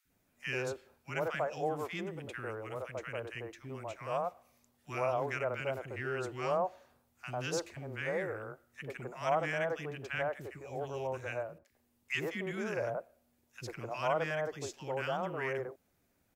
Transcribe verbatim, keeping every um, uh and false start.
is, what if I overfeed the material? What if I try to take too much off? Well, we've got a benefit here as well. On this conveyor, it can automatically detect if you overload the head. If you do that, it's going to automatically slow down the rate